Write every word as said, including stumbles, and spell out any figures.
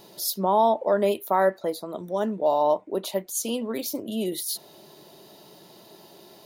small, ornate fireplace on one wall, which had seen recent use.